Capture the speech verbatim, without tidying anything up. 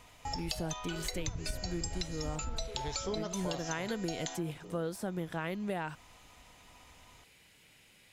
lyser delstatens myndigheder. Myndighederne regner med, at det voldsomme regnvejr